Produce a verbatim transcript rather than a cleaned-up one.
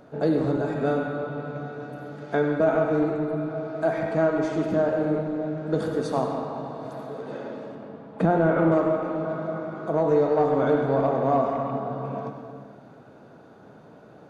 أيها الأحباب، عن بعض أحكام الشتاء باختصار. كان عمر رضي الله عنه وأرضاه